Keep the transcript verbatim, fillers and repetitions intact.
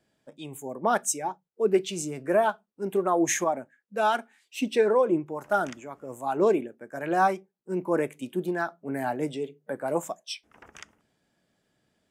informația, o decizie grea într-una ușoară, dar și ce rol important joacă valorile pe care le ai în corectitudinea unei alegeri pe care o faci.